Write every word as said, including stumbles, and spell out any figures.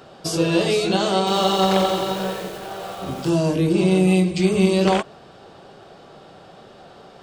سينا غريب جيران